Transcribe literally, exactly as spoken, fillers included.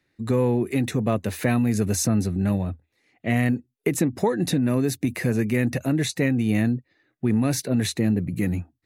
go into about the families of the sons of Noah. And it's important to know this because, again, to understand the end, we must understand the beginning.